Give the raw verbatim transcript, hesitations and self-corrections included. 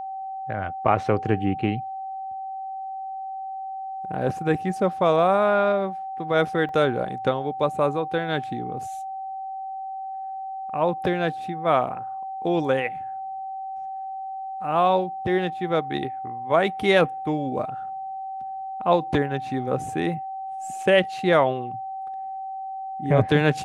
Ah, passa outra dica aí. Ah, essa daqui, se eu falar, tu vai acertar já. Então eu vou passar as alternativas. Alternativa A, olé. Alternativa B, vai que é tua. Alternativa C, sete a um. E alternativa